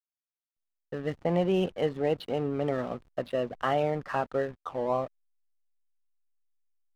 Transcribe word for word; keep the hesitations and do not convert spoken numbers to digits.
The vicinity is rich in minerals such as iron, copper, coal,